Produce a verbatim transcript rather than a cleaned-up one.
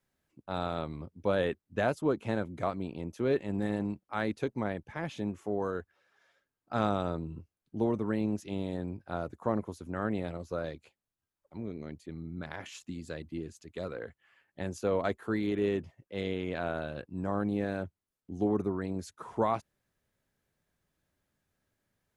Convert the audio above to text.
Um, but that's what kind of got me into it. And then I took my passion for um, Lord of the Rings and uh, the Chronicles of Narnia, and I was like, I'm going to mash these ideas together. And so I created a uh, Narnia Lord of the Rings cross